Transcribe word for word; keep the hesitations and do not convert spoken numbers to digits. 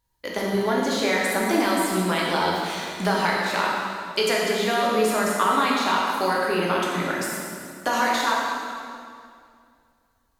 Then we wanted to share something else you might love, the Heart Shop. It's our digital resource online shop for creative entrepreneurs. The Heart Shop